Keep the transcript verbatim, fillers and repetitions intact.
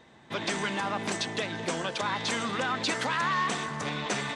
But doing nothing today, gonna try to learn to cry.